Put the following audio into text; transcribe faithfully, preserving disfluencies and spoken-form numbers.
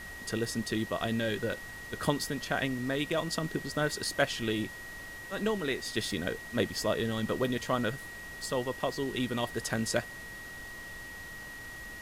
to listen to, but I know that the constant chatting may get on some people's nerves, especially, like, normally it's just, you know, maybe slightly annoying, but when you're trying to solve a puzzle, even after ten seconds,